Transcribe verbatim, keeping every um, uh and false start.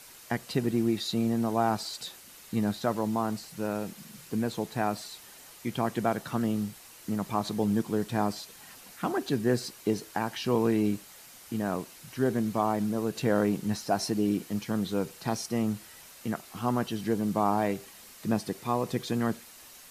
activity we've seen in the last, you know, several months, the the missile tests. You talked about a coming, you know, possible nuclear test. How much of this is actually, you know, driven by military necessity in terms of testing? You know, how much is driven by domestic politics in North